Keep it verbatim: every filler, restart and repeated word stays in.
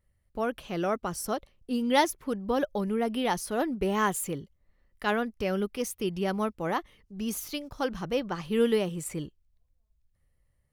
পৰ খেলৰ পাছত ইংৰাজ ফুটবল অনুৰাগীৰ আচৰণ বেয়া আছিল কাৰণ তেওঁলোকে ষ্টেডিয়ামৰ পৰা বিশৃংখলভাৱে বাহিৰলৈ আহিছিল।